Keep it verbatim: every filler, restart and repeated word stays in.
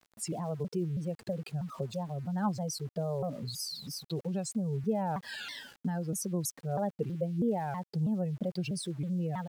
alebo tí ľudia, ktorí k nám chodia, lebo naozaj sú to, sú to úžasní ľudia, majú za sebou skvelé príbehy a ja to nehovorím preto, že sú vinní, ale